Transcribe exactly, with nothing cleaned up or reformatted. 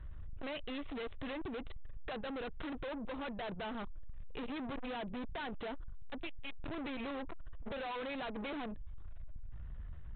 ਮੈਂ ਇਸ ਰੈਸਟੋਰੈਂਟ ਵਿੱਚ ਕਦਮ ਰੱਖਣ ਤੋਂ ਬਹੁਤ ਡਰਦਾ ਹਾਂ। ਇਹ ਬੁਨਿਆਦੀ ਢਾਂਚਾ ਅਤੇ ਇੱਥੋਂ ਦੇ ਲੋਕ ਡਰਾਉਣੇ ਲੱਗਦੇ ਹਨ।